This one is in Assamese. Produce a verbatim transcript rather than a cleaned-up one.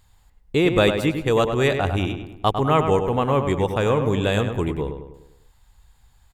এই বাহ্যিক সেৱাটোৱে আহি আপোনাৰ বৰ্তমানৰ ব্যৱসায়ৰ মূল্যায়ন কৰিব।